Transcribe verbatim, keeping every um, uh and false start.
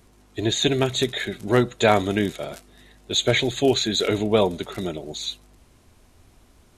In a cinematic rope-down maneuver, the Special Forces overwhelmed the criminals.